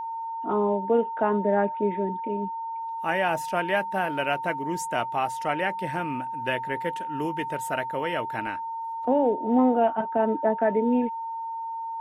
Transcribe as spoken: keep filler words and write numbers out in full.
او بل کانبرا کې ژوند کوي. آیا استرالیا ته لراتګ وروسته په استرالیا کې هم د کرکټ لوبې تر سره کوي او کنه؟ او مونږه اکاډمي